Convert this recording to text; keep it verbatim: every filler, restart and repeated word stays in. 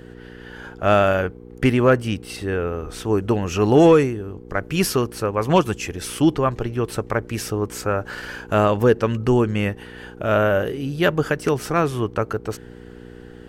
переводить свой дом жилой, прописываться. Возможно, через суд вам придется прописываться в этом доме. Я бы хотел сразу так это